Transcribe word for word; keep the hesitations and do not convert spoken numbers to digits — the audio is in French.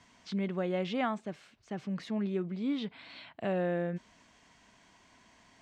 continuer de voyager, hein, sa, sa fonction l'y oblige. Euh,